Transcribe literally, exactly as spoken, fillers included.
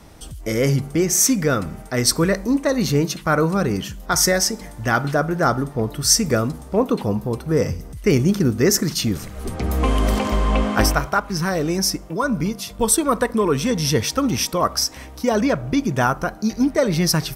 E R P Cigam, a escolha inteligente para o varejo. Acesse w w w ponto cigam ponto com ponto b r. Tem link no descritivo. A startup israelense OneBit possui uma tecnologia de gestão de estoques que alia Big Data e inteligência artificial